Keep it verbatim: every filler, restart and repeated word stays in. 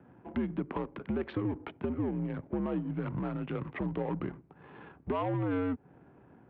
byggde på att läxa upp den unge och naive managern från Dalby. Brown